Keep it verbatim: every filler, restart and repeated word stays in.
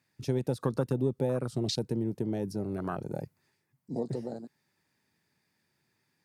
Ci avete ascoltati a due per, sono sette minuti e mezzo, non è male, dai. Molto bene.